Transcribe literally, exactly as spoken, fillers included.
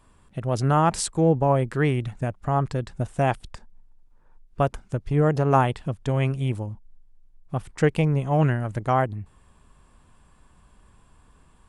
It was not schoolboy greed that prompted the theft, but the pure delight of doing evil, of tricking the owner of the garden.